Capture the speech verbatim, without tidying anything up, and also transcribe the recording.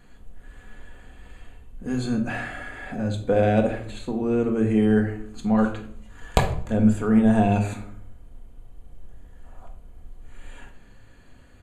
isn't as bad, just a little bit here. It's marked M three and a half.